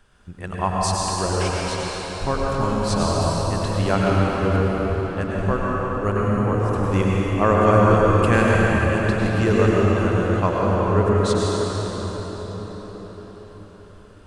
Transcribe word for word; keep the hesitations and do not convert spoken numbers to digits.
in opposite directions, part flowing south into the Yaqui River, and part running north through the Aravaipa Canyon into the Gila and Colorado rivers.